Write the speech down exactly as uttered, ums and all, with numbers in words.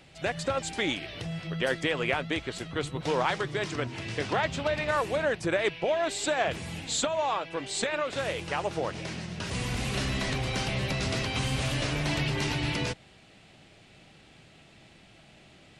Next on Speed. For Derek Daly, Jan Beekes, and Chris McClure, I'm Rick Benjamin, congratulating our winner today, Boris Said. So long from San Jose, California.